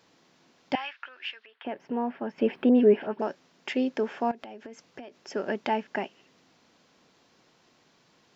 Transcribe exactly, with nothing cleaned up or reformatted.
Dive groups should be kept small for safety, with about three to four divers paired to a dive guide.